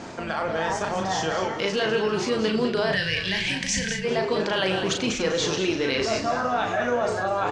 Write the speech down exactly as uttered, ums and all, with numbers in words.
Es la revolución del mundo árabe. La gente se rebela contra la injusticia de sus líderes.